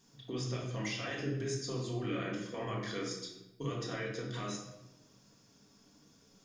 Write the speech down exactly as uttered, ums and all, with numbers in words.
Gustav vom Scheitel bis zur Sohle ein frommer Christ, urteilte Past